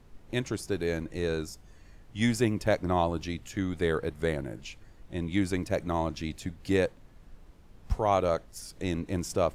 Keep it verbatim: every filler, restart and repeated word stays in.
interested in is using technology to their advantage and using technology to get products and, and stuff